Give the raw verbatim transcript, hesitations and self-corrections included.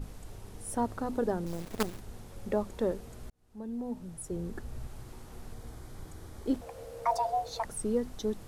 ਸਾਬਕਾ ਪ੍ਰਧਾਨ ਮੰਤਰੀ ਡਾਕਟਰ ਮਨਮੋਹਨ ਸਿੰਘ ਇੱਕ ਅਜਿਹੀ ਸ਼ਖਸੀਅਤ ਜੋ